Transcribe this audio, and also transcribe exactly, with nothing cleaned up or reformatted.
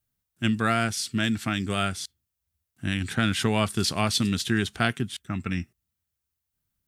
and brass magnifying glass and trying to show off this awesome mysterious package company.